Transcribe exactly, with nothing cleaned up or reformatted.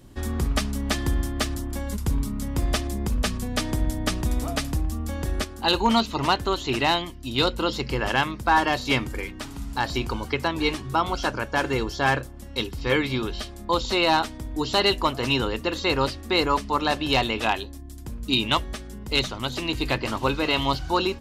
Algunos formatos se irán y otros se quedarán para siempre, así como que también vamos a tratar de usar el fair use, o sea, usar el contenido de terceros pero por la vía legal. Y no, eso no significa que nos volveremos políticos